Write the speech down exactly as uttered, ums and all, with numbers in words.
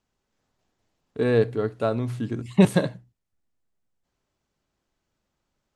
É, pior que tá, não fica.